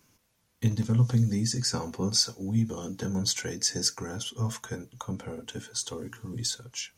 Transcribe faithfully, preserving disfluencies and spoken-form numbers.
In developing these examples, Weber demonstrates his grasp of comparative historical research.